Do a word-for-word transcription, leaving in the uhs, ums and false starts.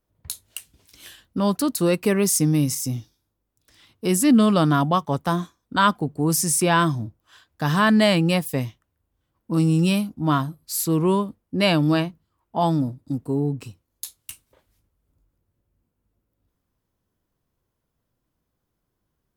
N'ụtụtụ ekeresimesi, ezinụlọ na-agbakọta n'akụkụ osisi ahụ ka ha na-enyefe onyinye ma soro na-enwe ọṅụ nke oge.